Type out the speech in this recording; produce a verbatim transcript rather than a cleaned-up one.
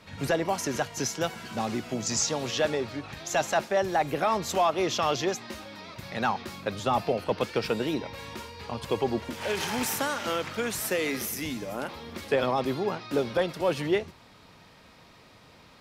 Vous allez voir ces artistes-là dans des positions jamais vues. Ça s'appelle la grande soirée échangiste. Mais non, faites-vous-en pas, on fera pas de cochonnerie, là. En tout cas, pas beaucoup. Euh, je vous sens un peu saisi, là, hein? C'est un rendez-vous, hein? Le vingt-trois juillet.